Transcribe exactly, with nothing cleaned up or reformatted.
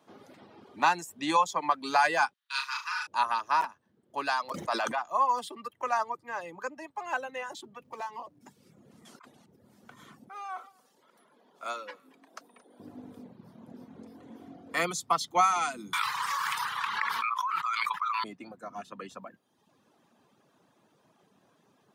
Nans-Dioso Maglaya. Ahaha. Kulangot talaga. Oo, Sundot Kulangot nga eh. Maganda yung pangalan na yan, Sundot Kulangot. Uh, Ems Pascual. Ako, dami ko palang meeting magkakasabay-sabay.